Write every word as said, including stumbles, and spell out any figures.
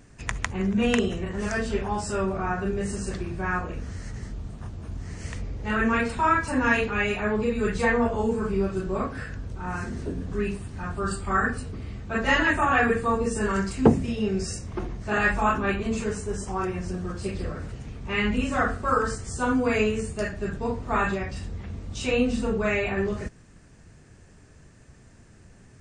and Maine, and eventually also uh, the Mississippi Valley. Now, in my talk tonight, I, I will give you a general overview of the book, uh, the brief uh, first part, but then I thought I would focus in on two themes that I thought might interest this audience in particular. And these are, first, some ways that the book project changed the way I look at